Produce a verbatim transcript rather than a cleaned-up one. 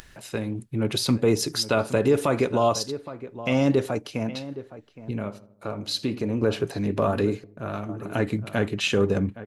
thing, you know, just some basic stuff that if I get lost and if I can't, you know, um, speak in English with anybody, um, I could I could show them